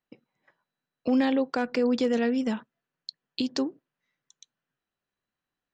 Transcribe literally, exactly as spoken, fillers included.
una loca que huye de la vida. ¿Y tú?